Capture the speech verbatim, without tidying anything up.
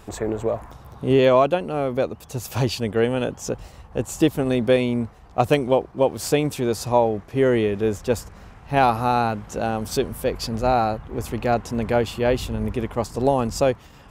soon as well. Yeah, I don't know about the participation agreement. It's uh, it's definitely been, I think what, what we've seen through this whole period is just how hard um, certain factions are with regard to negotiation and to get across the line. So